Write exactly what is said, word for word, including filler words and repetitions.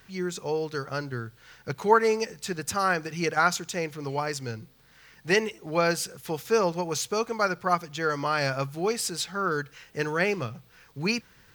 years old or under, according to the time that he had ascertained from the wise men. Then was fulfilled what was spoken by the prophet Jeremiah. A voice is heard in Ramah, weep